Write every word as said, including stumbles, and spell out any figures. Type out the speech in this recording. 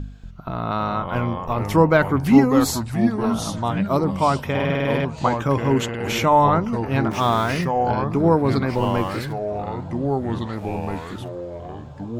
Uh, and on Throwback uh, Reviews, Throwback Reviews uh, my other podcast, my co-host Sean co-host and I, Sean uh, Dora wasn't able to make this. Uh, Dora wasn't able to make this.